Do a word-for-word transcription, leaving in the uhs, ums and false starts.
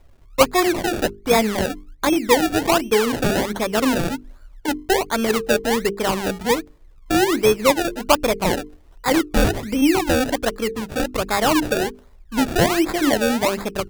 एकोणीसशे सत्त्याण्णव आणि दोन हजार दोन सालांच्या दरम्यान उत्तर अमेरिकेतील डुकरांमध्ये तीन वेगवेगळे उपप्रकार आणि भिन्न वंश प्रकृतीचे प्रकारांचे दुसरे नवीन वंश प्रकार